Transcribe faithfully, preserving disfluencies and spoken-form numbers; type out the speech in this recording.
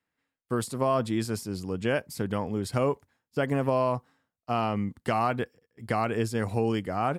First of all, Jesus is legit, so don't lose hope. Second of all, um, God God is a holy God,